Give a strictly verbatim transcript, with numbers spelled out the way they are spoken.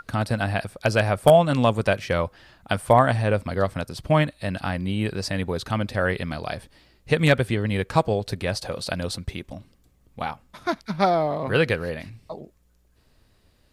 content. I have, as I have fallen in love with that show, I'm far ahead of my girlfriend at this point, and I need the Sandy Boys commentary in my life. Hit me up if you ever need a couple to guest host. I know some people. Wow. Really good rating.